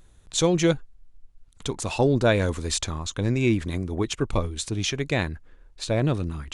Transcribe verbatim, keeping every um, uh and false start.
Soldier took the whole day over this task, and in the evening the witch proposed that he should again stay another night.